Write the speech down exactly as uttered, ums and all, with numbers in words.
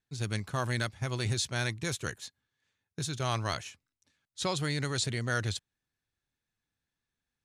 have been carving up heavily Hispanic districts. This is Don Rush. Salisbury University Emeritus